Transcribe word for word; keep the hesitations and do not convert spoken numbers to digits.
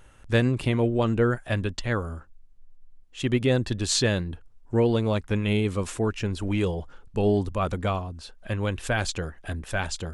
Then came a wonder and a terror. She began to descend, rolling like the nave of fortune's wheel, bowled by the gods, and went faster and faster.